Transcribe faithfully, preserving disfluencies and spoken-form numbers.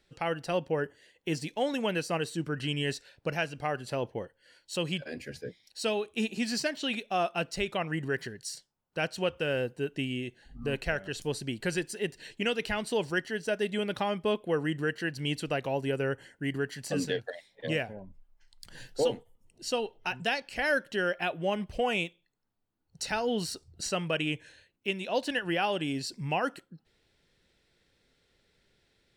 power to teleport is the only one that's not a super genius, but has the power to teleport. So he interesting. So he, he's essentially a, a take on Reed Richards. That's what the the the, the character is supposed to be, because it's it's you know the Council of Richards that they do in the comic book where Reed Richards meets with like all the other Reed Richardses. Yeah. yeah. Cool. So so uh, that character at one point tells somebody in the alternate realities, Mark